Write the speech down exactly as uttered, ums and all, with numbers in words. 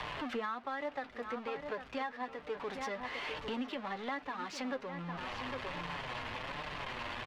വ്യാപാര തർക്കത്തിന്റെ പ്രത്യാഘാതത്തെക്കുറിച്ച് എനിക്ക് വല്ലാത്ത ആശങ്ക തോന്നുന്നു.